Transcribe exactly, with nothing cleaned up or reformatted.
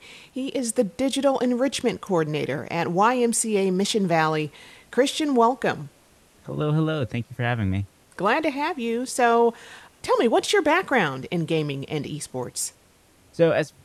He is the Digital Enrichment Coordinator at Y M C A Mission Valley. Christian, welcome. Hello, hello. Thank you for having me. Glad to have you. So tell me, what's your background in gaming and esports? So as